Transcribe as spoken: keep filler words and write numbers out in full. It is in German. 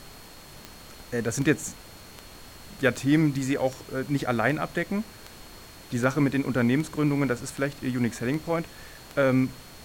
äh, das sind jetzt ja Themen, die sie auch äh, nicht allein abdecken. Die Sache mit den Unternehmensgründungen, das ist vielleicht ihr Unique Selling Point. Ähm,